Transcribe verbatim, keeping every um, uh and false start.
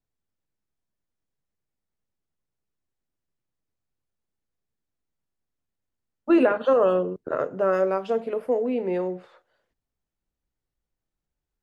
Oui, l'argent, euh, la- dans l'argent qu'ils le font, oui, mais on-